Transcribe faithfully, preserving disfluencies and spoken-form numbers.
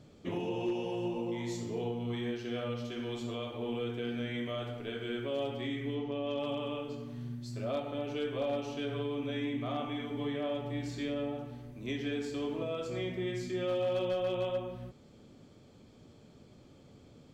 I slovo Ježe ašte vo zhlaholetenej mať prebevati vo vás, stracha, že vašeho nejmami ubojatися, niže soblaznitysia.